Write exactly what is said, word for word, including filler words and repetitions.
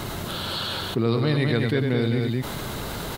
Quella domenica al termine dell'incontro